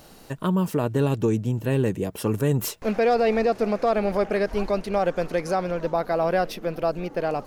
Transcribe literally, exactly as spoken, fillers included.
Am aflat de la doi dintre elevii absolvenți. În perioada imediat următoare mă voi pregăti în continuare pentru examenul de bacalaureat și pentru admiterea la